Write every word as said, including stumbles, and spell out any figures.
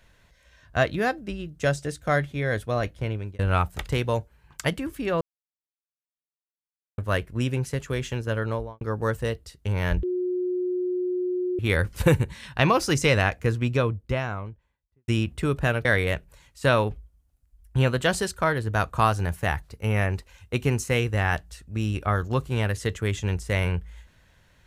Uh, you have the Justice card here as well. I can't even get it off the table. I do feel of like leaving situations that are no longer worth it. And here, I mostly say that because we go down the Two of Pentacles Chariot. So, you know, the Justice card is about cause and effect. And it can say that we are looking at a situation and saying,